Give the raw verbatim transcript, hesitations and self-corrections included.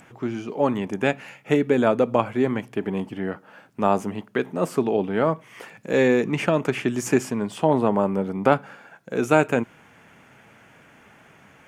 bin dokuz yüz on yedi'de Heybeliada Bahriye Mektebi'ne giriyor Nazım Hikmet. Nasıl oluyor? E, Nişantaşı Lisesi'nin son zamanlarında e, zaten